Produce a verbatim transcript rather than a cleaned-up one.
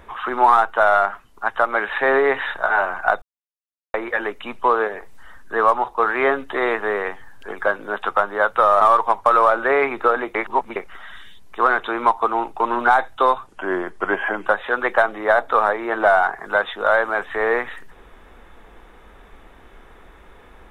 fuimos hasta hasta Mercedes, a, a ahí al equipo de, de Vamos Corrientes, de, de nuestro candidato a ganador Juan Pablo Valdés y todo el equipo, que, que bueno, estuvimos con un con un acto de presentación de candidatos ahí en la en la ciudad de Mercedes.